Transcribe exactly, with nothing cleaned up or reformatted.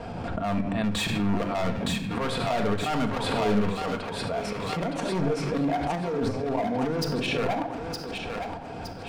Um, and to uh, to diversify the retirement portfolio into other types of assets. Can I tell you this? And I know there's a whole lot more to this, but sure.